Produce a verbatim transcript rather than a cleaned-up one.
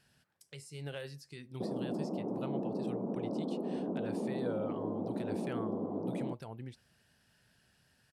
Et c'est une réalisatrice qui est, donc c'est une réalisatrice qui est vraiment portée sur le politique. Elle a fait, euh, un, donc elle a fait un documentaire en deux mille